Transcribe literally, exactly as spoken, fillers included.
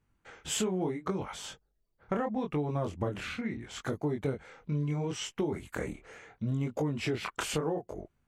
Свой глаз. Работы у нас большие, с какой-то неустойкой. Не кончишь к сроку,